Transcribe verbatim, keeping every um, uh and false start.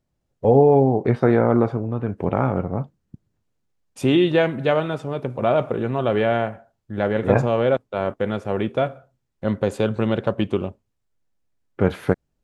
Oh, esa ya va en la segunda temporada, ¿verdad? Sí, ya, ya va en la segunda temporada, pero yo no la había, la había ¿Ya? alcanzado a ver hasta apenas ahorita. Empecé el primer capítulo. Perfecto.